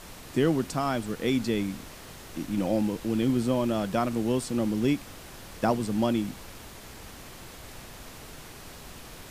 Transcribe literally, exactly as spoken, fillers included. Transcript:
there were times where A J, you know, on, when it was on uh, Donovan Wilson or Malik, that was a money